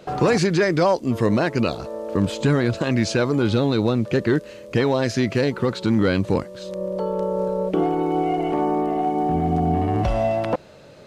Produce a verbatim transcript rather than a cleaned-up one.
Lacey J. Dalton from Mackinac. From Stereo ninety-seven, there's only one kicker, K Y C K, Crookston, Grand Forks.